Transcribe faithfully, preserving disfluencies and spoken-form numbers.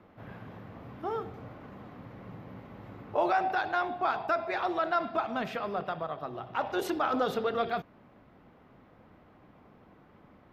Ha? Orang tak nampak, tapi Allah nampak. Masya Allah, tabarakallah. Itu sebab Allah sebut wakaf.